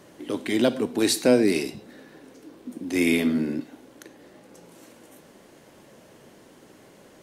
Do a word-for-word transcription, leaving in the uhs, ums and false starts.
lo que es la propuesta de, de